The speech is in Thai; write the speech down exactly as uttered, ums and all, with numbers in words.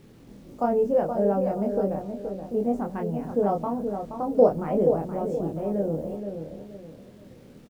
กรณีที่แบบเออเรายังไม่เคยแบบมีเพศสัมพันธ์เงี้ยคือเราต้องต้องตรวจไหมหรือแบบเราฉีดได้เลย